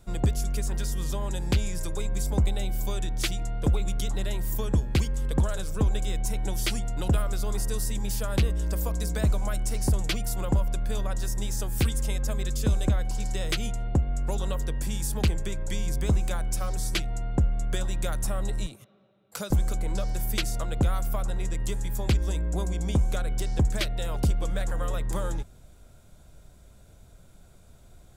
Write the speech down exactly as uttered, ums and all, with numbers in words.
The bitch you kissing just was on her knees. The way we smoking ain't for the cheap. The way we getting it ain't for the weak. The grind is real, nigga, it take no sleep. No diamonds on me, still see me shining. To fuck this bag, I might take some weeks. When I'm off the pill, I just need some freaks. Can't tell me to chill, nigga, I keep that heat. Rolling off the P, smoking big B's. Barely got time to sleep, barely got time to eat. Cause we cooking up the feast. I'm the godfather, need a gift before we link. When we meet, gotta get the pat down. Keep a Mac around like Bernie.